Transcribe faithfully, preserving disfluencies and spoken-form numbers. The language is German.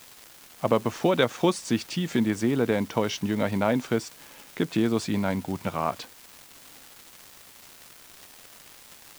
Aber bevor der Frust sich tief in die Seele der enttäuschten Jünger hineinfrisst, gibt Jesus ihnen einen guten Rat.